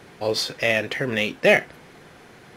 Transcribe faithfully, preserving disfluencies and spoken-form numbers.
and terminate there.